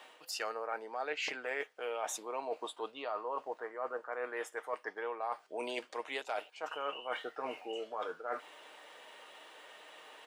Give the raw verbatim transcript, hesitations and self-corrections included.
a unor animale și le uh, asigurăm o custodie a lor pe o perioadă în care le este foarte greu la unii proprietari. Așa că vă așteptăm cu mare drag.